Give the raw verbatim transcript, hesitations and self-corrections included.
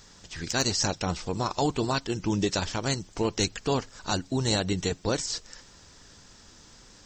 Specificare s-ar transforma automat într-un detașament protector al uneia dintre părți?